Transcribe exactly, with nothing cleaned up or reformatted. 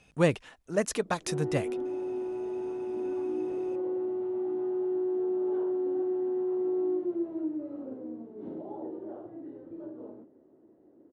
Weg, let's get back to the deck.